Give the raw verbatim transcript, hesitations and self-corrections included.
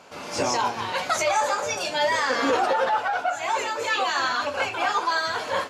小孩，谁要相信你们啊？谁要相信啊？可以不要吗？